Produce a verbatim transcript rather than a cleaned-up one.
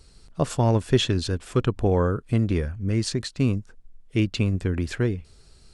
A Fall of Fishes at Futtehpore, India, May sixteenth, eighteen thirty-three.